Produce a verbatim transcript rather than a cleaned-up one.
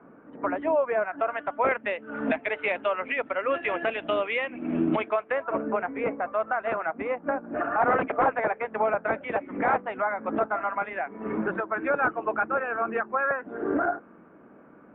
por la lluvia, una tormenta fuerte, las crecidas de todos los ríos, pero el último salió todo bien, muy contento porque fue una fiesta total, es una fiesta. Ahora lo que falta es que la gente vuelva tranquila a su casa y lo haga con total normalidad. ¿Se ofreció la convocatoria del día jueves?